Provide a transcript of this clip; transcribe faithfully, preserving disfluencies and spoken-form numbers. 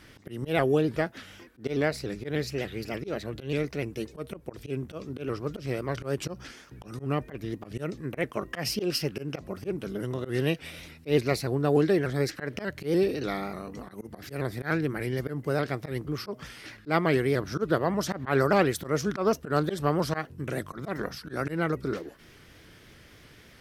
primera vuelta de las elecciones legislativas. Ha obtenido el treinta y cuatro por ciento de los votos y además lo ha hecho con una participación récord, casi el setenta por ciento. El domingo que viene es la segunda vuelta y no se descarta que la agrupación nacional de Marine Le Pen pueda alcanzar incluso la mayoría absoluta. Vamos a valorar estos resultados, pero antes vamos a recordarlos. Lorena López Lobo.